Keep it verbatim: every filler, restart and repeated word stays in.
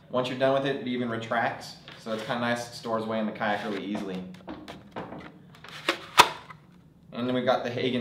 Once you're done with it, it even retracts. So it's kind of nice, it stores away in the kayak really easily. And then we got the Hagen